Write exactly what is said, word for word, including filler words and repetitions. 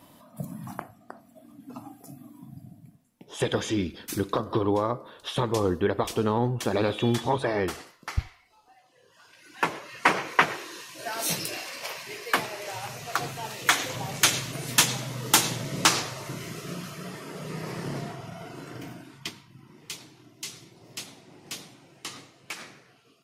C'est aussi le coq gaulois, symbole de l'appartenance à la nation française.